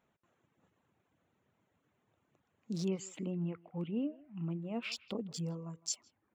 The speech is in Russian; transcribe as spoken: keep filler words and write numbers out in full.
если не кури мне что делать